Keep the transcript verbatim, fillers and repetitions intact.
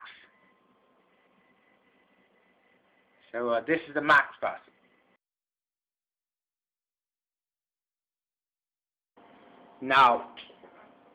So uh, this is the max bus. Now,